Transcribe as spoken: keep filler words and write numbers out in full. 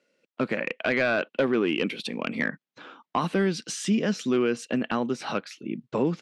Okay, I got a really interesting one here. Authors C S. Lewis and Aldous Huxley both